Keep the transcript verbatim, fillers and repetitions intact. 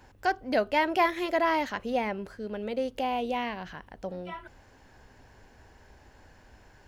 ก็เดี๋ยวแก้มแก้ให้ก็ได้ค่ะพี่แยมคือมันไม่ได้แก้ยากอะค่ะตรง